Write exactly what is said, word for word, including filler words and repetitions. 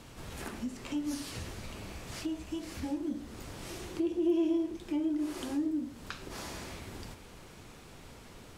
It's kind of, it's kind of funny. It's kind of funny.